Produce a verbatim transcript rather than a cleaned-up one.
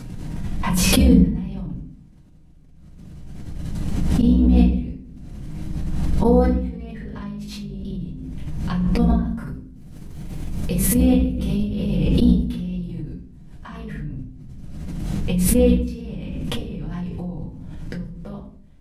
はちきゅうななよん E メール オーエフエフアイシーイー アットマーク エスエーケーエーイーケーユー ハイフン エスエイチエーケーワイオー ドット